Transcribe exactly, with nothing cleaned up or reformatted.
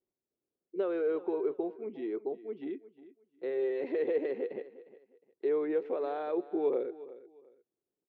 Não, eu, eu, co- eu confundi, eu confundi. É, eu ia falar o Corra.